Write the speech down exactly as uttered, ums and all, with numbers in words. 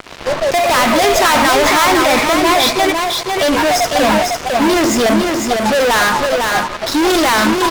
The tablets are now held at the National Equestrian Museum, Villa, Kila,